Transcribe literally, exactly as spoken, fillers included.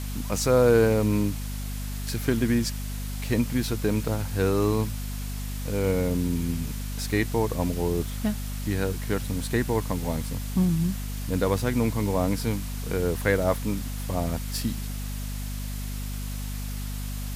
Og så øh, tilfældigvis kendte vi så dem, der havde øh, skateboardområdet. Ja. De havde kørt sådan nogle skateboardkonkurrencer. Mm-hmm. Men der var så ikke nogen konkurrence øh, fredag aften fra ti